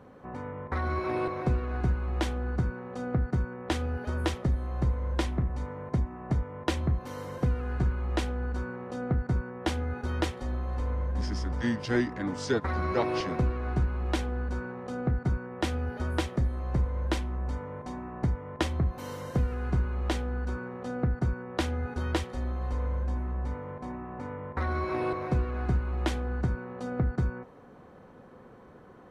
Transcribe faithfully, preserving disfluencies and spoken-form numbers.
This is a D J Anuset production.